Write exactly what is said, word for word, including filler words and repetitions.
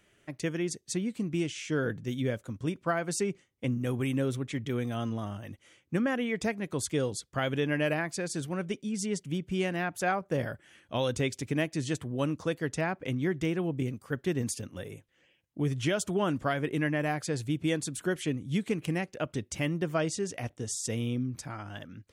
activities, so you can be assured that you have complete privacy and nobody knows what you're doing online. No matter your technical skills, Private Internet Access is one of the easiest V P N apps out there. All it takes to connect is just one click or tap, and your data will be encrypted instantly. With just one Private Internet Access V P N subscription, you can connect up to ten devices at the same time.